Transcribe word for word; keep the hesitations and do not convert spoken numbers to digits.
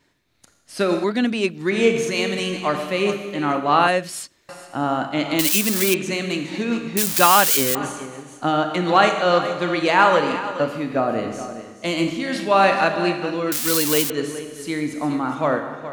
So we're going to be re-examining our faith in our lives uh, and, and even re-examining who, who God is uh, in light of the reality of who God is. And, and here's why I believe the Lord really laid this series on my heart.